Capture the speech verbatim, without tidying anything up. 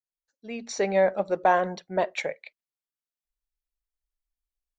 Lead singer of the band Metric.